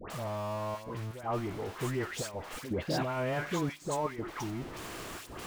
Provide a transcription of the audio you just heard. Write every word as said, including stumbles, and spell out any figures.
uh, valuable for yourself. Yes. Now after we install your key,